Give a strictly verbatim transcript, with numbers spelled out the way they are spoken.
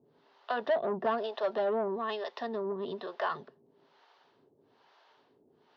Or drop a gunk into a barrel of wine or turn the wine into a gunk.